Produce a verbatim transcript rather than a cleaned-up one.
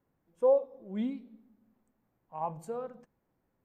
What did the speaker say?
So we observe